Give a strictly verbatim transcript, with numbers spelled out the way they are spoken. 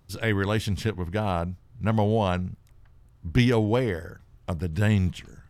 a relationship with God, number one, be aware of the danger